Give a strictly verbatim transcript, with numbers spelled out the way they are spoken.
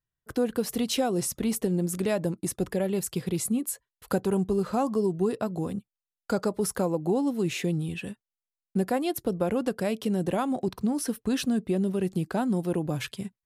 Как только встречалась с пристальным взглядом из-под королевских ресниц, в котором полыхал голубой огонь, как опускала голову еще ниже. Наконец подбородок Айкина Драма уткнулся в пышную пену воротника новой рубашки,